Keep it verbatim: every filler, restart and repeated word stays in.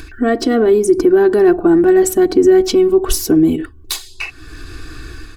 Lwaki abayizi tebaagala kwambala ssaati za kyenvu ku ssomero?